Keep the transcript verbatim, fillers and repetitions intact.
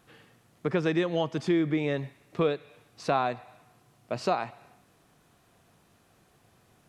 because they didn't want the two being put side by side.